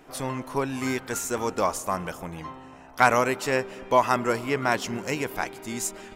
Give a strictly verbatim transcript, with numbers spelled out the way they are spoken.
تون کلی قصه و داستان بخونیم. قراره که با همراهی مجموعه فکتیس